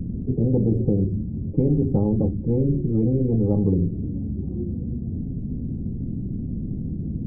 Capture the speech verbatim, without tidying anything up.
In the distance came the sound of trains ringing and rumbling.